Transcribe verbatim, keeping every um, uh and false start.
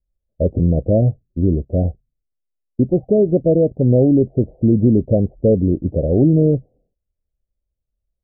А темнота велика. И пускай за порядком на улицах следили констебли и караульные,